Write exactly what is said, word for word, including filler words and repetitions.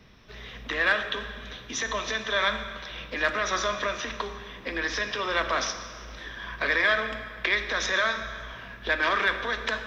del Alto y se concentrarán en la Plaza San Francisco, en el centro de La Paz. Agregaron que esta será la mejor respuesta